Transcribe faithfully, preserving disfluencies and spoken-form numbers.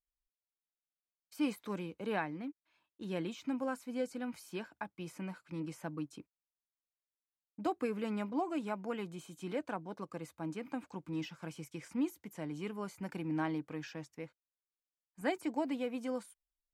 Все истории реальны, и я лично была свидетелем всех описанных в книге событий. До появления блога я более десяти лет работала корреспондентом в крупнейших российских СМИ, специализировалась на криминальных происшествиях. За эти годы я видела